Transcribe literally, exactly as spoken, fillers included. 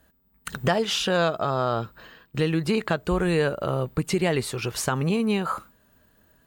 Дальше для людей, которые потерялись уже в сомнениях,